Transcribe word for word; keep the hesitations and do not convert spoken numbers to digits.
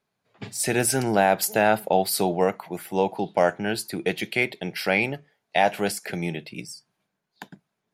Citizen Lab staff also work with local partners to educate and train at-risk communities.